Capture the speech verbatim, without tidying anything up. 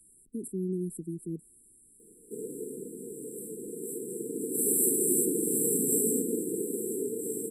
That's very nice of you, Fred.